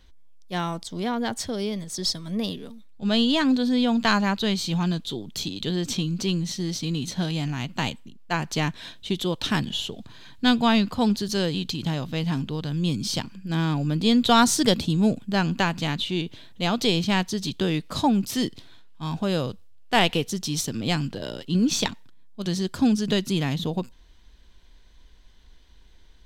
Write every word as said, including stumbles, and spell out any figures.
要主要在测验的是什么内容？我们一样就是用大家最喜欢的主题，就是情境式心理测验来带领大家去做探索。那关于控制这个议题，它有非常多的面向。那我们今天抓四个题目，让大家去了解一下自己对于控制、呃、会有带给自己什么样的影响，或者是控制对自己来说会